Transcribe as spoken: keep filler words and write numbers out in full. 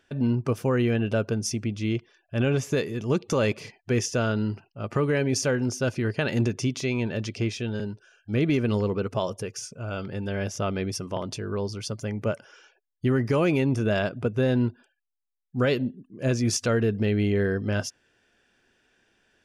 before you ended up in C P G. I noticed that it looked like, based on a program you started and stuff, you were kind of into teaching and education and maybe even a little bit of politics um, in there. I saw maybe some volunteer roles or something, but you were going into that. But then right as you started maybe your master's,